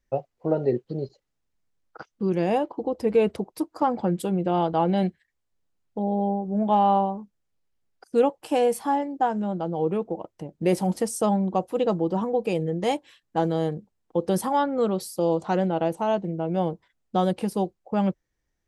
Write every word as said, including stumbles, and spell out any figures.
폴란드일 뿐이지. 그래? 그거 되게 독특한 관점이다. 나는, 어, 뭔가, 그렇게 산다면 나는 어려울 것 같아. 내 정체성과 뿌리가 모두 한국에 있는데 나는 어떤 상황으로서 다른 나라에 살아야 된다면 나는 계속 고향을